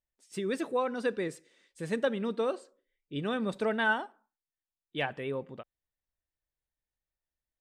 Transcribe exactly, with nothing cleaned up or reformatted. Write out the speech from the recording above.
Si hubiese jugado, no sé, pues, sesenta minutos y no me mostró nada, ya te digo, puta.